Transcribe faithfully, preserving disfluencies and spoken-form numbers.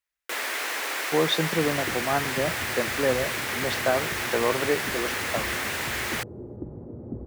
Fou el centre d'una comanda templera i més tard de l'Orde de l'Hospital.